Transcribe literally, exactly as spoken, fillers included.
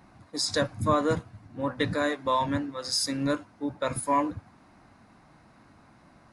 His stepfather, Mordecai Baumann, was a singer who performed.